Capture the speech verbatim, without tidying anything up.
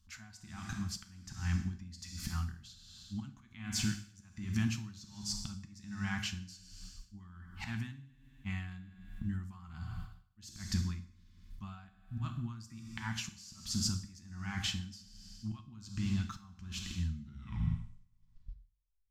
contrast the outcome of spending time with these two founders. One quick answer is that the eventual results of these interactions were heaven and nirvana, respectively. But what was the actual substance of these interactions? What was being accomplished in them?